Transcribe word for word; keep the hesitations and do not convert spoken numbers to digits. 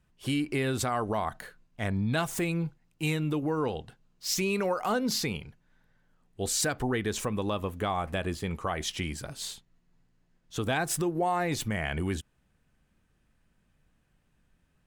He is our rock, and nothing in the world, seen or unseen, will separate us from the love of God that is in Christ Jesus. So that's the wise man who is